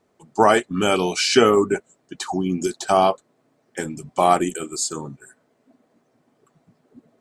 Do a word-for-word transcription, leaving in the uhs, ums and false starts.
Bright metal showed between the top and the body of the cylinder.